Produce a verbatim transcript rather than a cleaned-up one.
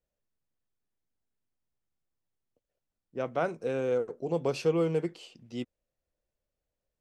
Ya ben e, ona başarılı örnek diye